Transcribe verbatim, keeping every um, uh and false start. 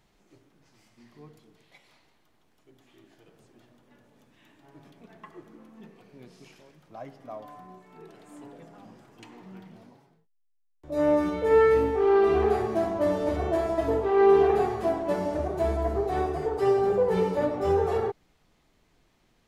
Gut. Leicht laufen.